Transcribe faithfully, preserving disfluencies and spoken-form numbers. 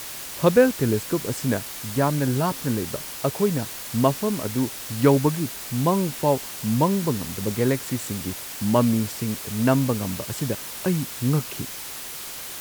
Hubble telescope ꯑꯁꯤꯅ ꯌꯥꯝꯅ ꯂꯥꯞꯅ ꯂꯩꯕ, ꯑꯩꯈꯣꯏꯅ ꯃꯐꯝ ꯑꯗꯨ ꯌꯧꯕꯒꯤ ꯃꯪꯐꯥꯎ ꯃꯪꯕ ꯉꯝꯗꯕ ꯒꯦꯂꯦꯛꯁꯤꯁꯤꯡꯒꯤ ꯃꯃꯤꯁꯤꯡ ꯅꯝꯕ ꯉꯝꯕ ꯑꯁꯤꯗ ꯑꯩ ꯉꯛꯈꯤ꯫